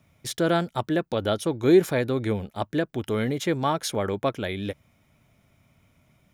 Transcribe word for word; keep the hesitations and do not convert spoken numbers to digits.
मिनिस्टरान आपल्या पदाचो गैरफायदो घेवन आपल्या पुतोयणेचे मार्क्स वाडोवपाक लायिल्ले.